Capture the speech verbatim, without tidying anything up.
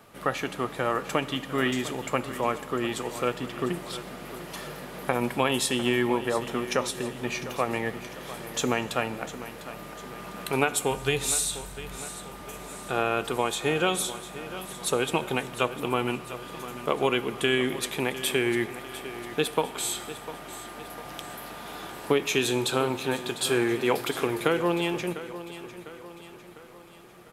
pressure to occur at twenty degrees or twenty-five degrees or thirty degrees. And my E C U will be able to adjust the ignition timing to maintain that. And that's what this uh, device here does. So it's not connected up at the moment, but what it would do is connect to this box, which is in turn connected to the optical encoder on the engine.